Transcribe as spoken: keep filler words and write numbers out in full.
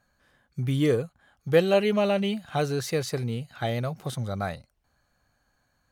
बियो वेल्लारीमालानि हाजो सेर-सेरनि हायेनाव फसंजानाय।